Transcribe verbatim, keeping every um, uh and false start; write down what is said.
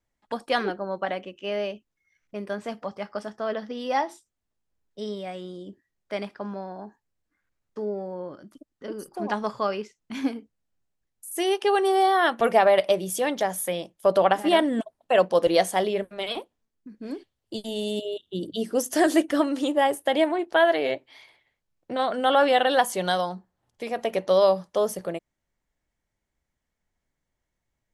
posteando como para que quede. Entonces posteas cosas todos los días y ahí tenés como tu... juntas dos hobbies. Sí, qué buena idea. Porque, a ver, edición ya sé. Fotografía Claro. no, pero podría salirme. Ujú. Y, y, y justo el de comida estaría muy padre. No, no lo había relacionado. Fíjate que todo, todo se conecta.